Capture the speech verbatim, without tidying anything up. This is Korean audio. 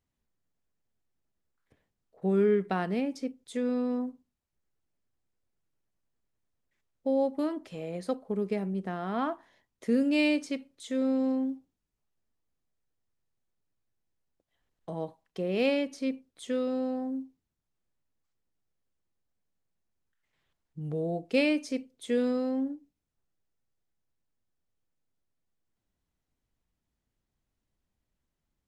골반에 집중. 호흡은 계속 고르게 합니다. 등에 집중. 어깨에 집중. 목에 집중.